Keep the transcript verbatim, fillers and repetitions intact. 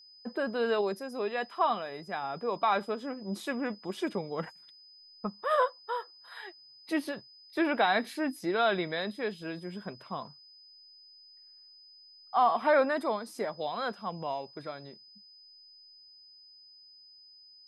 对对对，我这次回去还烫了一下，被我爸说是不是你是不是不是中国人？就是就是感觉吃急了，里面确实就是很烫。哦，还有那种血黄的汤包，不知道你